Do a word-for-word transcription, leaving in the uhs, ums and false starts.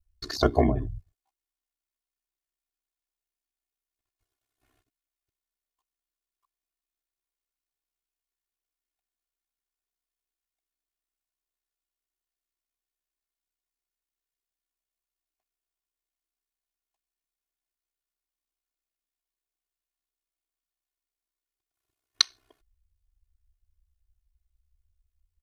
Es que está como en...